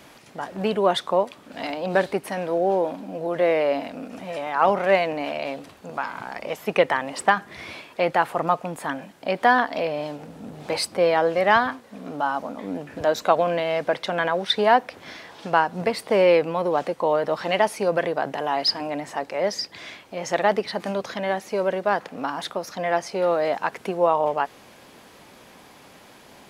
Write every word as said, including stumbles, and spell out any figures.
Diru asko inbertitzen dugu gure aurren heziketan, ezta? Eta formakuntzan. Eta beste aldera, dauzkagun pertsona nagusiak, beste modu bateko edo generazio berri bat dela esan genezak, ez? Zergatik esaten dut generazio berri bat? Askoz generazio aktiboago bat.